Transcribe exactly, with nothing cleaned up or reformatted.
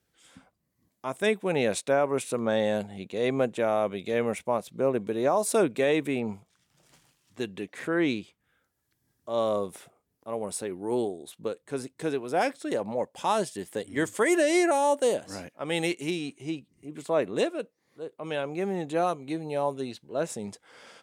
I think when he established the man, he gave him a job, he gave him responsibility, but he also gave him the decree of, I don't want to say rules, but because because it was actually a more positive thing. You're free to eat all this. Right. I mean, he he he, he was like, live it. I mean, I'm giving you a job, I'm giving you all these blessings.